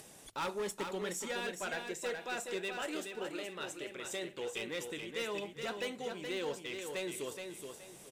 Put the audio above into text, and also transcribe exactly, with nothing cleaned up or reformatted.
Hago este Hago comercial, este comercial para que sepas para que, que de varios que de problemas, problemas que presento en este video, ya tengo videos extensos